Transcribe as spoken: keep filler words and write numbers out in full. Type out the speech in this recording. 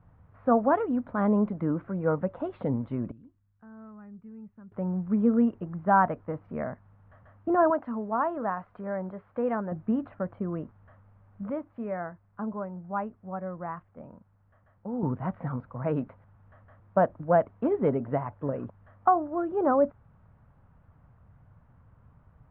So what are you planning to do for your vacation, Judy? Oh, I'm doing something really exotic this year. You know, I went to Hawaii last year and just stayed on the beach for two weeks. This year, I'm going whitewater rafting. Ooh, that sounds great. But what is it exactly? Oh, well, you know, it's